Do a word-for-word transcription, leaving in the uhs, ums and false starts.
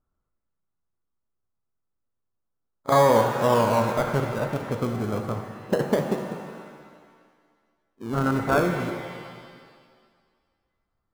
اه اه اه اخر اخر كاتوجري لو سمحت. انا مش عايز